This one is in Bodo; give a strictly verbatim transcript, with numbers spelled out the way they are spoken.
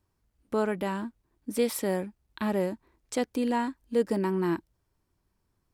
बड़'दा, जेसर आरो चटिला लोगो नांना।